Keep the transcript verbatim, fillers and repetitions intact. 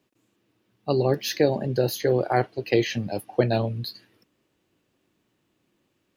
A large-scale industrial application of quinones.